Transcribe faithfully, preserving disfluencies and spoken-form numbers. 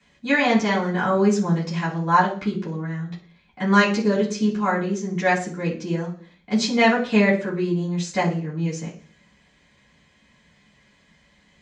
Your Aunt Ellen always wanted to have a lot of people around, and liked to go to tea parties and dress a great deal, and she never cared for reading or study or music.